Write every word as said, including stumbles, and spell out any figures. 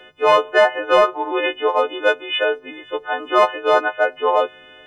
یازده هزار گروه جهادی و بیش از دویست و پنجاه هزار نفر جهاد